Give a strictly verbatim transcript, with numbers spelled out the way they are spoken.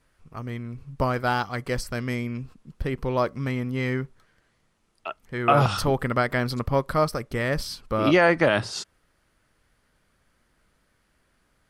I mean, by that, I guess they mean people like me and you who are uh, talking about games on the podcast, I guess. But yeah, I guess.